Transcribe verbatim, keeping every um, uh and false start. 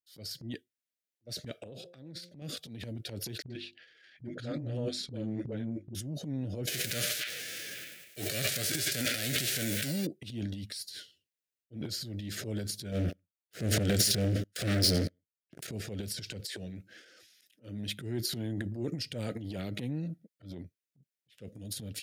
was mir, was mir auch Angst macht, und ich habe tatsächlich im Krankenhaus ähm, bei den Besuchen häufig gedacht, oh Gott, was ist denn eigentlich, wenn du hier liegst? Und ist so die vorletzte, vorvorletzte Phase, vorvorletzte Station. Ähm, ich gehöre zu den geburtenstarken Jahrgängen, also ich glaube neunzehnhundertvierundachtzig